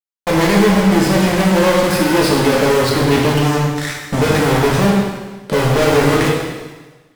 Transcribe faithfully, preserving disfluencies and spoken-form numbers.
मैंने भी तीसरा चीज़ थोड़ा सा सीरियस हो गया था, उसके बेटे की डेथ हो गई थी, तो